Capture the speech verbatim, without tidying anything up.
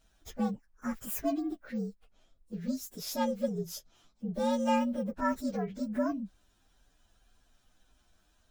when, after swimming the creek, he reached the Shell village and there learned that the party had already gone.